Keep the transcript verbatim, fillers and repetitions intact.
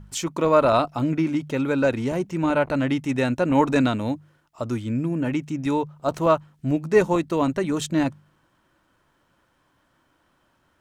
ಶುಕ್ರವಾರ ಅಂಗ್ಡಿಲಿ ಕೆಲ್ವೆಲ್ಲ ರಿಯಾಯ್ತಿ ಮಾರಾಟ ನಡೀತಿದೆ ಅಂತ ನೋಡ್ದೆ ನಾನು. ಅದು ಇನ್ನೂ ನಡೀತಿದ್ಯೋ ಅಥ್ವಾ ಮುಗ್ದೇ ಹೋಯ್ತೋ ಅಂತ ಯೋಚ್ನೆ ಆಗ್ತಿದೆ.